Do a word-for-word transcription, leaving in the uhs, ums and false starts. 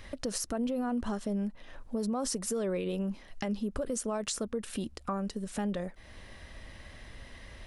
The act of sponging on Puffin was most exhilarating, and he put his large slippered feet onto the fender.